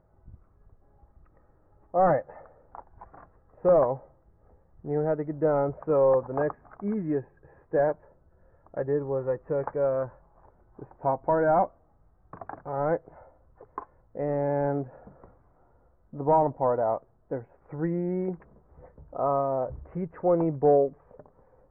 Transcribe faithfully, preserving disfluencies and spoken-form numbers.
Alright, so knew I had to get done, so the next easiest step I did was I took uh, this top part out, alright, and the bottom part out. There's three uh, T twenty bolts